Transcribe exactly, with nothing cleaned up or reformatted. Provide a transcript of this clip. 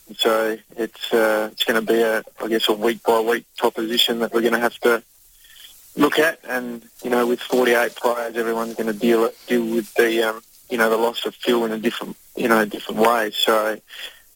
So it's uh, it's going to be, a, I guess, a week-by-week proposition that we're going to have to look at. And, you know, with forty-eight players, everyone's going to deal deal with the, um, you know, the loss of Phil in a different, you know, different way. So